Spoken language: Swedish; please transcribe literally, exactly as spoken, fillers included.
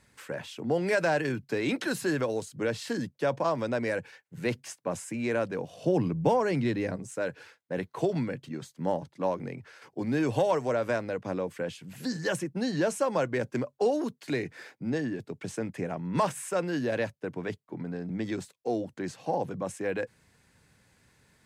fresh. Och många där ute, inklusive oss, börjar kika på att använda mer växtbaserade och hållbara ingredienser när det kommer till just matlagning. Och nu har våra vänner på HelloFresh via sitt nya samarbete med Oatly nöjet att presentera massa nya rätter på veckomenyn med just Oatlys havrebaserade